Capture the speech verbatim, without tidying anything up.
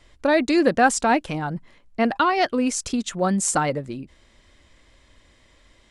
but I do the best I can, and I at least teach one side of you.